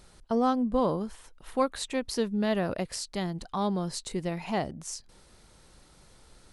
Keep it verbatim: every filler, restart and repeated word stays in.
Along both, forked strips of meadow extend almost to their heads.